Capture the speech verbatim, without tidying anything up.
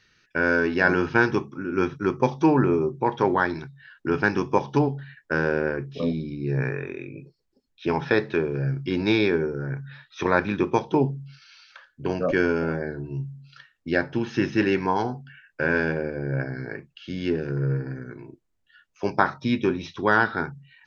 Euh, il y a le vin de le, le Porto, le Porto wine, le vin de Porto euh, Ouais. qui, euh, qui en fait euh, est né euh, sur la ville de Porto. Donc, Ça. euh, il y a tous ces éléments euh, qui euh, font partie de l'histoire